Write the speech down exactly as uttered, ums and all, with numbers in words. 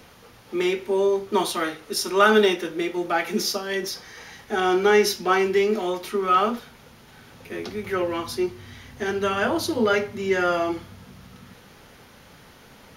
maple, no sorry, it's a laminated maple back and sides. Uh, nice binding all throughout. Okay, good girl Roxy. And uh, I also like the um,